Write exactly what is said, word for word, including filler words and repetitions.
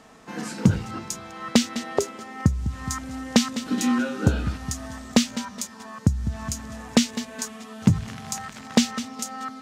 escalator. Did you know that?